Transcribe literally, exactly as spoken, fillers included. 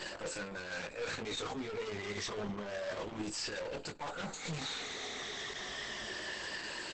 dat een uh, ergernis een goede reden is om, uh, om iets uh, op te pakken.